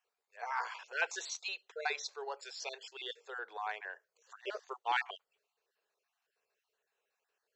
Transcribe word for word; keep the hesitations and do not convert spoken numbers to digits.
ah, that's a steep price for what's essentially a third liner for, for my money.